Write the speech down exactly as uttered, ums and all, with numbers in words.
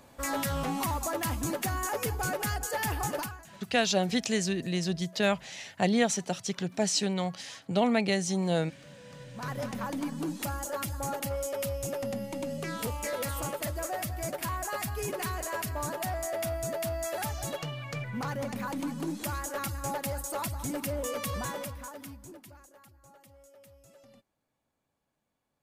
En tout cas, j'invite les, les auditeurs à lire cet article passionnant dans le magazine.